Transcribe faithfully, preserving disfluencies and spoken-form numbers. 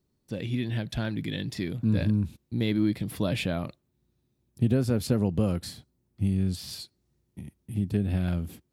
that he didn't have time to get into mm-hmm. that maybe we can flesh out. He does have several books. He is, he did have